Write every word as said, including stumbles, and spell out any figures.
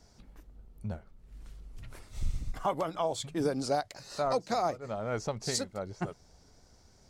No. I won't ask you then, Zach. No, okay. I don't know. No, some teams so, I just.